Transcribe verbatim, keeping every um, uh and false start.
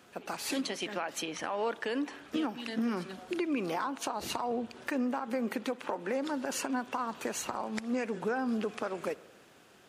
În ce situații? Sau oricând? Nu, nu. Dimineața sau când avem câte o problemă de sănătate sau ne rugăm după rugăciune.